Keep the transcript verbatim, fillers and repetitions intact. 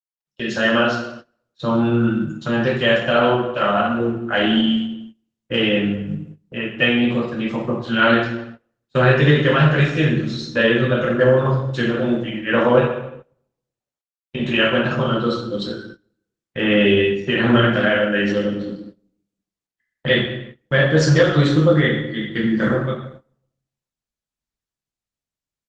quienes además son, son gente que ha estado trabajando ahí, eh, eh, técnicos, técnicos profesionales, son gente que, que más experiencia tiene, entonces de ahí es donde aprendemos, siendo como ingeniero joven, y tú ya cuentas con otros, entonces eh, tienes una ventaja grande ahí sobre nosotros. Eh, pues, Santiago, tu disculpa que, que, que me interrumpa.